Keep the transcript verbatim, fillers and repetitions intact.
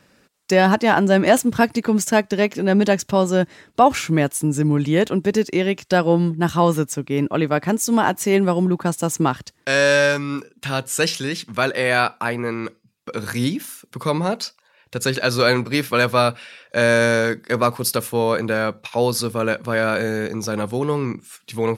Der hat ja an seinem ersten Praktikumstag direkt in der Mittagspause Bauchschmerzen simuliert und bittet Erik darum, nach Hause zu gehen. Oliver, kannst du mal erzählen, warum Lukas das macht? Ähm, tatsächlich, weil er einen Brief bekommen hat. Tatsächlich, also einen Brief, weil er war, äh, er war kurz davor in der Pause, weil er war ja äh, in seiner Wohnung, die Wohnung